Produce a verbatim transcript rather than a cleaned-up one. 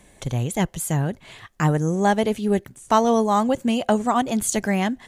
today's episode. I would love it if you would follow along with me over on Instagram.